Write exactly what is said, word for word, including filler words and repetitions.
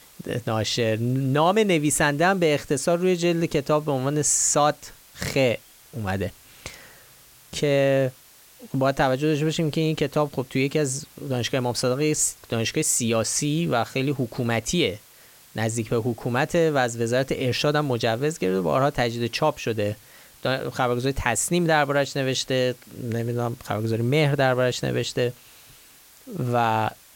ناشر. نام نویسنده هم به اختصار روی جلد کتاب به عنوان ساد خ اومده که باید توجه داشته باشیم که این کتاب خب توی یکی از دانشگاه امام صادق، دانشگاه سیاسی و خیلی حکومتیه، نزدیک به حکومته و از وزارت ارشاد هم مجوز گرفته و بارها تجدید چاپ شده. خبرگزاری تصنیم دربارش نوشته، نمیدونم خبرگزاری مهر دربارش نوشته و